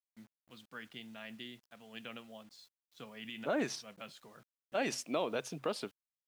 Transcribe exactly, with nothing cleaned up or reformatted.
was breaking ninety. I've only done it once, so eighty-nine nice. is my best score. Nice. No, that's impressive.